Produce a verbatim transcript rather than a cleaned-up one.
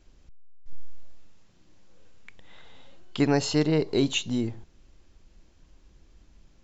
киносерия эйч ди